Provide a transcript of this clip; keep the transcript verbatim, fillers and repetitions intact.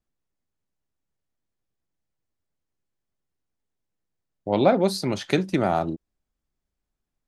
والله بص، مشكلتي مع